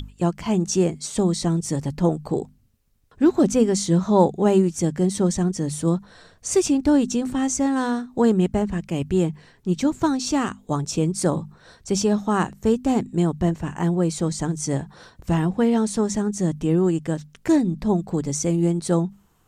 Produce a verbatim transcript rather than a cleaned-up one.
要看见受伤者的痛苦。如果这个时候外遇者跟受伤者说，事情都已经发生了，我也没办法改变，你就放下往前走，这些话非但没有办法安慰受伤者，反而会让受伤者跌入一个更痛苦的深渊中。